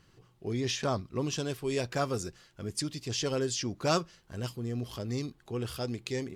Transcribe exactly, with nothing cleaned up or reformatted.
או יהיה שם, לא משנה איפה יהיה הקו הזה, המציאות תתיישר על איזשהו קו, אנחנו נהיה מוכנים, כל אחד מכם